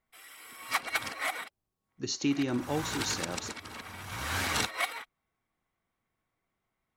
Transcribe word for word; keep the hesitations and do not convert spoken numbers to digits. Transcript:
The stadium also serves